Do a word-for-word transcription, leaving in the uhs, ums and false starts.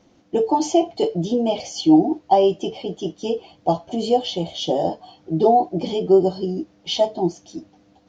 Le concept d'immersion a été critiqué par plusieurs chercheurs, dont Grégory Chatonsky.